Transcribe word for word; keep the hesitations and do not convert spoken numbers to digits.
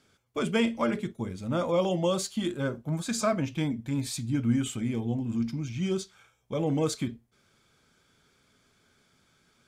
Pois bem, olha que coisa, né? O Elon Musk, é, como vocês sabem, a gente tem, tem seguido isso aí ao longo dos últimos dias. O Elon Musk